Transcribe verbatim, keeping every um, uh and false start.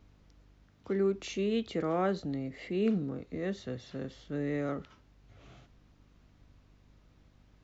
включить разные фильмы ссср